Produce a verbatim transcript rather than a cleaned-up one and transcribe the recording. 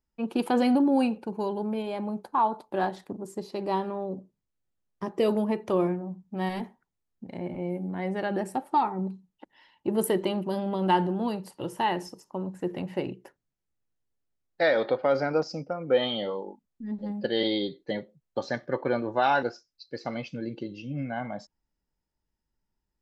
Tem que ir fazendo muito, o volume é muito alto para acho que você chegar no, a ter algum retorno, né? É, mas era dessa forma. E você tem mandado muitos processos? Como que você tem feito? É, eu tô fazendo assim também. Eu Uhum. entrei, tenho, tô sempre procurando vagas, especialmente no LinkedIn, né? Mas